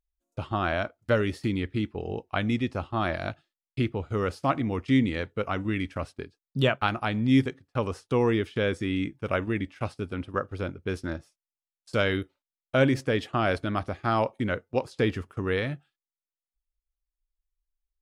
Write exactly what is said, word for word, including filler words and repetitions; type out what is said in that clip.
to hire very senior people. I needed to hire people who are slightly more junior, but I really trusted. Yeah. And I knew that could tell the story of Sharesies, that I really trusted them to represent the business. So early stage hires, no matter how, you know, what stage of career,